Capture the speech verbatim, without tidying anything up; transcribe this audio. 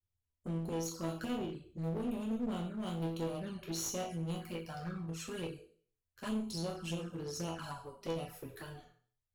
Omukwezi kwa kabiri nibwo nyowe n'omwana wange turaba nitwisa emyaka etaano omu bushwere kandi tuza kujaguza aha hoteri Africana.